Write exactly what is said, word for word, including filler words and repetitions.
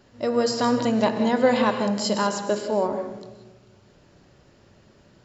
It was something that never happened to us before.